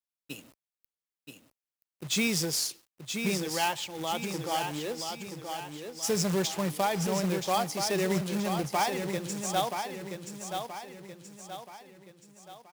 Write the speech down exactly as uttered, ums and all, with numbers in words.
Jesus, Jesus, being the rational, logical God he is, it says in verse twenty-five, knowing their thoughts, he said, every kingdom divided against itself